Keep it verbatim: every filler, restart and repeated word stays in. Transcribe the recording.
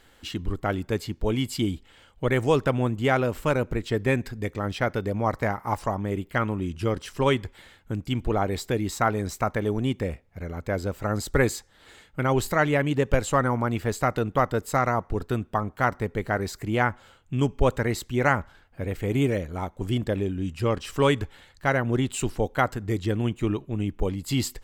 și brutalității poliției, o revoltă mondială fără precedent declanșată de moartea afroamericanului George Floyd în timpul arestării sale în Statele Unite, relatează France Press. În Australia, mii de persoane au manifestat în toată țara purtând pancarte pe care scria "Nu pot respira", referire la cuvintele lui George Floyd, care a murit sufocat de genunchiul unui polițist,